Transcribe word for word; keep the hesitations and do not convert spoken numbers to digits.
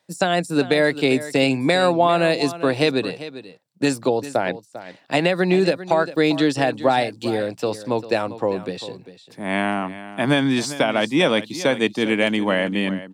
signs to the barricades saying marijuana is prohibited. This gold sign. I never knew that park rangers had riot gear until Smoke Down Prohibition. Damn. And then just that idea, like you said, they did it anyway. I mean,